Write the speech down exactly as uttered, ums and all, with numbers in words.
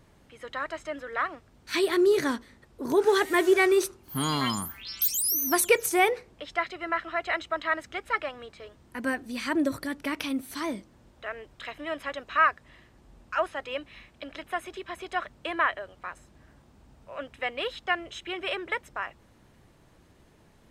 Wieso dauert das denn so lang? Hi, Amira. Robo hat mal wieder nicht... Hm. Was gibt's denn? Ich dachte, wir machen heute ein spontanes Glitzergang-Meeting. Aber wir haben doch gerade gar keinen Fall. Dann treffen wir uns halt im Park. Außerdem, in Glitzer City passiert doch immer irgendwas. Und wenn nicht, dann spielen wir eben Blitzball.